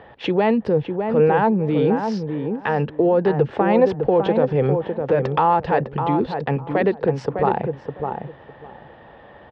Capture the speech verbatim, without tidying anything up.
She went to Col-Lagni's and ordered the finest portrait of him that art had produced and credit could supply.